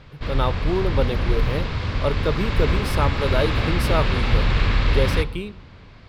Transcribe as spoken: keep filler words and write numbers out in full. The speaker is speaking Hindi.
तनावपूर्ण बने हुए हैं और कभी-कभी सांप्रदायिक हिंसा हुई है, जैसे कि